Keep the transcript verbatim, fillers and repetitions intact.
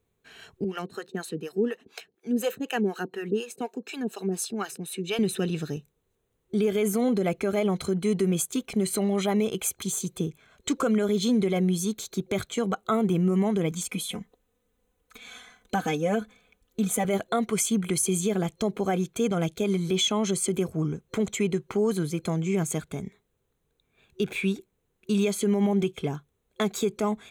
où l'entretien se déroule, nous est fréquemment rappelé sans qu'aucune information à son sujet ne soit livrée. Les raisons de la querelle entre deux domestiques ne seront jamais explicitées, tout comme l'origine de la musique qui perturbe un des moments de la discussion. Par ailleurs, il s'avère impossible de saisir la temporalité dans laquelle l'échange se déroule, ponctué de pauses aux étendues incertaines. Et puis, il y a ce moment d'éclat, inquiétant